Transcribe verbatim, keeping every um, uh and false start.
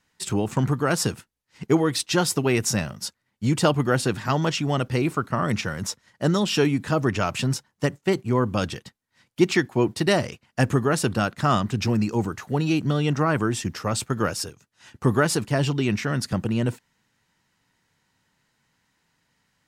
tool from Progressive. It works just the way it sounds. You tell Progressive how much you want to pay for car insurance, and they'll show you coverage options that fit your budget. Get your quote today at Progressive dot com to join the over twenty-eight million drivers who trust Progressive. Progressive Casualty Insurance Company and